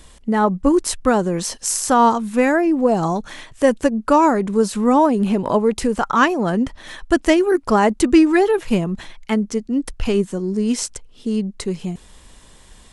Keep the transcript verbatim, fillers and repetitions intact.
Now Boots Brothers saw very well that the guard was rowing him over to the island, but they were glad to be rid of him and didn't pay the least heed to him.